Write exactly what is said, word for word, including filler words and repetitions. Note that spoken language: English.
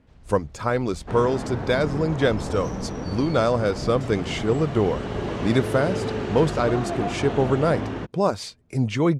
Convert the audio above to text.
From timeless pearls to dazzling gemstones, Blue Nile has something she'll adore. Need it fast? Most items can ship overnight. Plus, enjoy